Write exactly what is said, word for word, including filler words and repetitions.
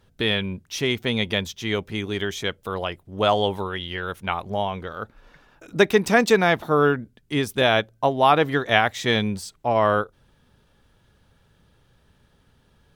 been chafing against G O P leadership for like well over a year, if not longer. The contention I've heard is that a lot of your actions are